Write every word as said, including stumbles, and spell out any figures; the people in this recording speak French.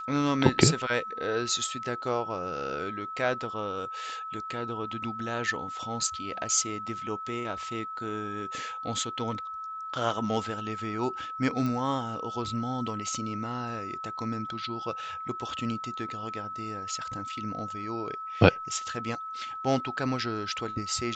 Non, non, mais Ok. c'est vrai, euh, je suis d'accord. Euh, le cadre, euh, le cadre de doublage en France qui est assez développé a fait que on se tourne rarement vers les V O, mais au moins, euh, heureusement, dans les cinémas, tu as quand même toujours l'opportunité de regarder euh, certains films en V O et, Ouais. et c'est très bien. Bon, en tout cas, moi, je, je dois te laisser.